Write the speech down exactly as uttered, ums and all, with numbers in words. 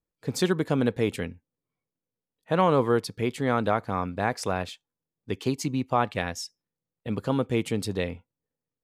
consider becoming a patron. Head on over to patreon.com backslash the KTB podcast and become a patron today.